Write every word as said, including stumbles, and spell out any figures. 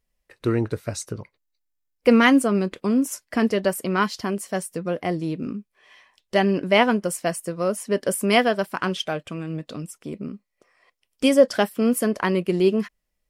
during the festival. Gemeinsam mit uns könnt ihr das Image Tanzfestival erleben. Denn während des Festivals wird es mehrere Veranstaltungen mit uns geben. Diese Treffen sind eine Gelegenheit,